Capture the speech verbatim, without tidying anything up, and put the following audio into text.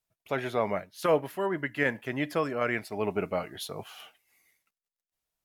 Pleasure's all mine. So before we begin, can you tell the audience a little bit about yourself?